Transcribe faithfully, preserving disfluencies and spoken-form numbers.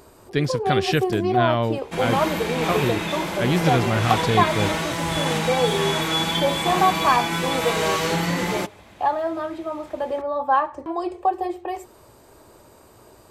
things have kind of shifted. Now, I, probably, I used it as my hot take, but... Ela é o nome de uma música da Demi Lovato, muito importante para isso.